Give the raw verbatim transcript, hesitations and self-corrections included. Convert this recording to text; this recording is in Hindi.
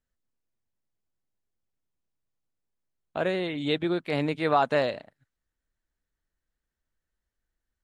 अरे ये भी कोई कहने की बात है।